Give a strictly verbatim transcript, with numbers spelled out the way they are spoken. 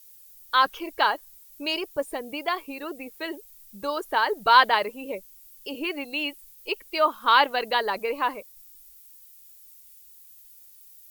ਆਖਿਰਕਾਰ, ਮੇਰੇ ਪਸੰਦੀਦਾ ਹੀਰੋ ਦੀ ਫ਼ਿਲਮ ਦੋ ਸਾਲ ਬਾਅਦ ਆ ਰਹੀ ਹੈ। ਇਹ ਰਿਲੀਜ਼ ਇੱਕ ਤਿਉਹਾਰ ਵਰਗਾ ਲੱਗ ਰਿਹਾ ਹੈ।